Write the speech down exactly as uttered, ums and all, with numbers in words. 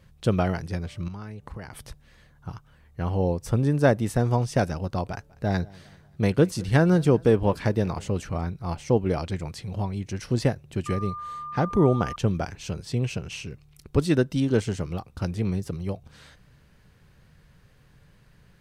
正版软件的是 Minecraft 啊，然后曾经在第三方下载过盗版，但每隔几天呢就被迫开电脑授权啊，受不了这种情况一直出现，就决定还不如买正版，省心省事。不记得第一个是什么了，肯定没怎么用。